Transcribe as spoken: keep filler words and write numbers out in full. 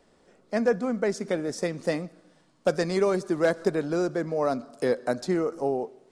And they're doing basically the same thing, but the needle is directed a little bit more an, uh, anterior or